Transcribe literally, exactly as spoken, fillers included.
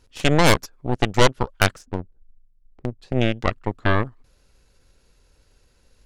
She met with a dreadful accident, continued Doctor Carr.